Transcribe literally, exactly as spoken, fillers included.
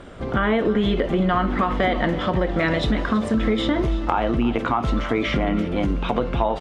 I lead the nonprofit and public management concentration. I lead a concentration in public policy